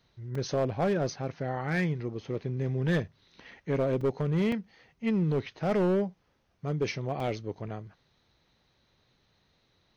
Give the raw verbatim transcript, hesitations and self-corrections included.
مثال‌های از حرف عین رو به صورت نمونه ارائه بکنیم، این نکته رو من به شما عرض بکنم.